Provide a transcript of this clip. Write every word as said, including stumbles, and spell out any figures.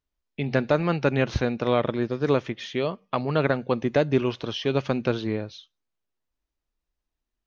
Intentant mantenir-se entre la realitat i la ficció, amb una gran quantitat d'il·lustració de fantasies.